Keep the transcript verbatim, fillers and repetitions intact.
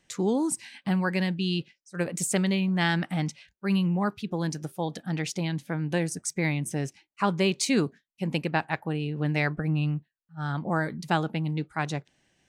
tools, and we're going to be sort of disseminating them and bringing more people into the fold to understand from those experiences how they too can think about equity when they're bringing um, or developing a new project.